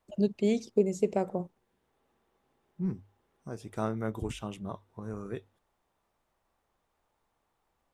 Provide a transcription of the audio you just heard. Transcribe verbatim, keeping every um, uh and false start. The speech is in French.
un autre pays qu'ils connaissaient pas, quoi. Hmm. Ouais, c'est quand même un gros changement. Oui, oui, oui.